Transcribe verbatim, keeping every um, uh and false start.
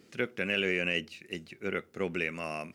Rögtön előjön egy, egy örök probléma